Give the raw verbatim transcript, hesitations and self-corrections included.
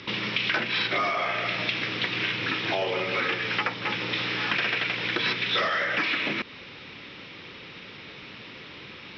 Uh, all in place. Sorry.